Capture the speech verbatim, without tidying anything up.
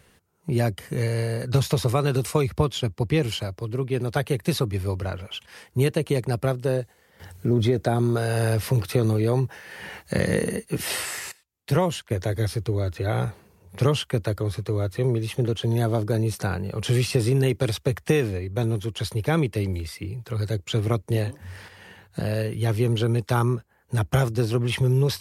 jak e, dostosowane do twoich potrzeb, po pierwsze, a po drugie, no tak jak ty sobie wyobrażasz. Nie takie jak naprawdę ludzie tam e, funkcjonują. E, w, troszkę taka sytuacja, troszkę taką sytuacją mieliśmy do czynienia w Afganistanie. Oczywiście z innej perspektywy i będąc uczestnikami tej misji, trochę tak przewrotnie, e, ja wiem, że my tam naprawdę zrobiliśmy mnóstwo